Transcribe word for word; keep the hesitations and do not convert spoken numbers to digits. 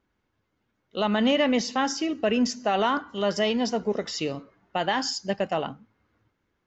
La manera més fàcil per instal·lar les eines de correcció: pedaç de català.